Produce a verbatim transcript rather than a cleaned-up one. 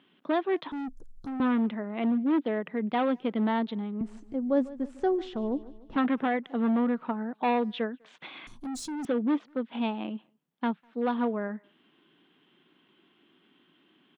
Clever tones alarmed her and withered her delicate imaginings. It was the social counterpart of a motor car, all jerks, and she was a wisp of hay, a flower.